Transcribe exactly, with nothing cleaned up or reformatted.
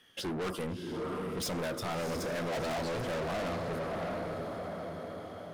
actually working. For some of that time, I went to Amarillo, North Carolina.